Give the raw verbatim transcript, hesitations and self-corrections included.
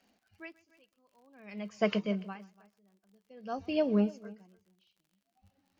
Fritz is a co-owner and executive vice president of the Philadelphia Wings organization.